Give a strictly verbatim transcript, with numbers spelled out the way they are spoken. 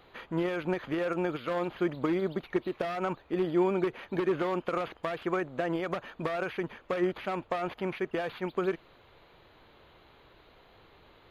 Нежных верных жен судьбы быть капитаном или юнгой, горизонт распахивает до неба, барышень поить шампанским шипящим пузырьком.